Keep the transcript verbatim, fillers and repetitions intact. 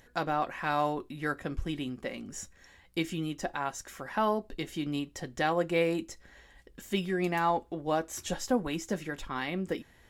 about how you're completing things. If you need to ask for help, if you need to delegate, figuring out what's just a waste of your time that